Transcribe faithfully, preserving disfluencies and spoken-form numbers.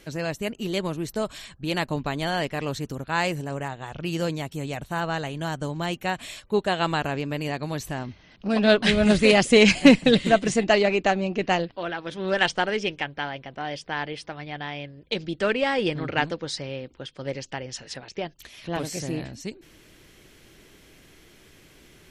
Sebastián, y le hemos visto bien acompañada de Carlos Iturgaiz, Laura Garrido, Iñaki Oyarzábal, Ainhoa Domaica, Cuca Gamarra. Bienvenida, ¿cómo está? Bueno, muy buenos días, sí. Le voy a presentar yo aquí también, ¿qué tal? Hola, pues muy buenas tardes y encantada, encantada de estar esta mañana en, en Vitoria y en uh-huh. un rato pues, eh, pues poder estar en San Sebastián. Claro pues, que sí. Eh, sí.